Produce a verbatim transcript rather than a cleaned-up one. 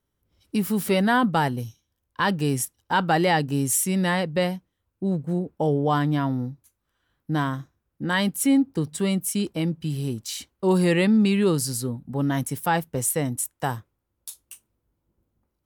Ifufe n'abalị a ga-esi abalị a ga-esi n'ebe ugwu ọwụwa anyanwụ na nineteen to twenty milimita. Ohere mmiri ozuzo bụ ninety-five percent taa.